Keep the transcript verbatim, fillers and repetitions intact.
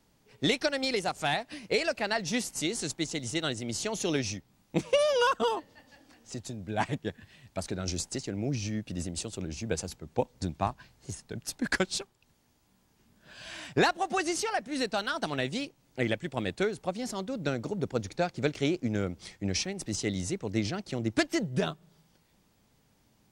l'économie et les affaires, et le canal Justice, spécialisé dans les émissions sur le jus. C'est une blague. Parce que dans Justice, il y a le mot jus, puis des émissions sur le jus, ben ça se peut pas, d'une part, et c'est un petit peu cochon. La proposition la plus étonnante, à mon avis, et la plus prometteuse, provient sans doute d'un groupe de producteurs qui veulent créer une, une chaîne spécialisée pour des gens qui ont des petites dents.